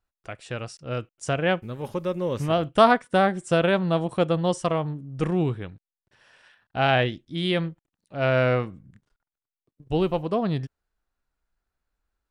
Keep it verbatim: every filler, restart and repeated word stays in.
Так, ще раз. Царем... Навуходоносором. На... Так, так, царем Навуходоносором другим. Е, і е, були побудовані